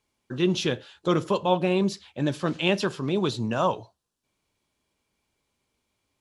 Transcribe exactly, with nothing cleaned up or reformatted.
Didn't you go to football games? And the from answer for me was no.